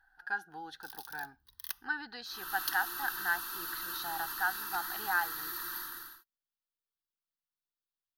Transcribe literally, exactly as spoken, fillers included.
Подкаст «Булочка True Crime». Мы ведущие подкаста Настя и Ксюша рассказываем вам реальную